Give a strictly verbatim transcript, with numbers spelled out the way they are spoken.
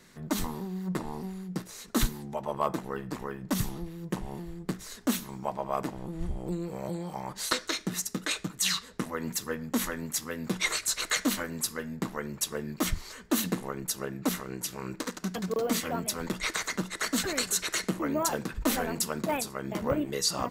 Miss up.